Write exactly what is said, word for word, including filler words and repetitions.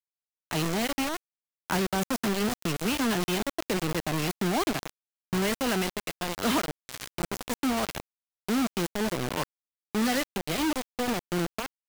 hay nervios, hay vasos sanguíneos que irrigan al diente porque el diente también es un órgano. No es solamente que está el órgano. Entonces es un órgano. Uno siente el dolor. Una vez que ya ingresó la punta,